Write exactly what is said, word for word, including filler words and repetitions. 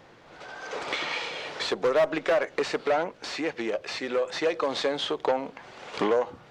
Se podrá aplicar ese plan si, es vía, si, lo, si hay consenso con los